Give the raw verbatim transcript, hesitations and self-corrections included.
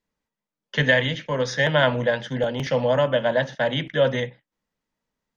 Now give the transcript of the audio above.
که در یک پروسه معمولا طولانی شما را به غلط فریب داده